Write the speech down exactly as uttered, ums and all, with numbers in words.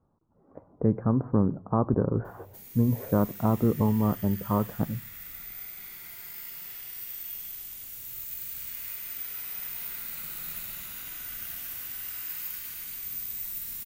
They come from Abydos, meaning short Abu Omar and Tartan.